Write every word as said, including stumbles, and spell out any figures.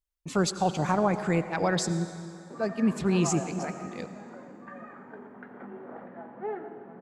First culture, how do I create that? What are some, like, give me three easy things I can do.